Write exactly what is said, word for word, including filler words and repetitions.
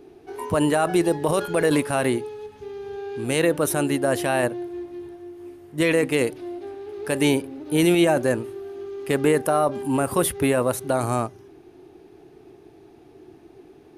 पंजाबी दे बहुत बड़े लिखारी, मेरे पसंदीदा शायर जेड़े के कदी इन भी आदन कि बेताब मैं खुश पिया वसदा हाँ।